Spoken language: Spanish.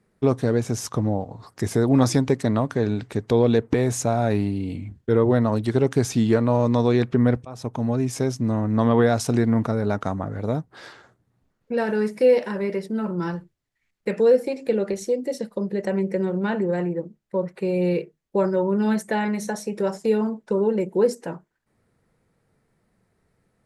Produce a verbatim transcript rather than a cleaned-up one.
Lo que a veces como que se, uno siente que no, que, el, que todo le pesa y... Pero bueno, yo creo que si yo no, no doy el primer paso, como dices, no, no me voy a salir nunca de la cama, ¿verdad? Claro, es que, a ver, es normal. Te puedo decir que lo que sientes es completamente normal y válido, porque cuando uno está en esa situación, todo le cuesta.